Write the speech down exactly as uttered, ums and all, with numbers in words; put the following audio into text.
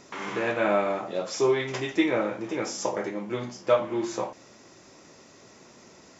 then uh sewing knitting a knitting a sock I think a blue dark blue sock